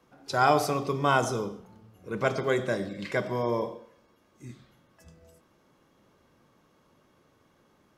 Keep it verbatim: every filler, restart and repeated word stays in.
Ciao, sono Tommaso, reparto qualità, il capo...